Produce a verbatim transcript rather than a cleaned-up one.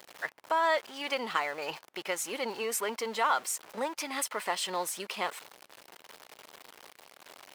But you didn't hire me because you didn't use LinkedIn Jobs. LinkedIn has professionals you can't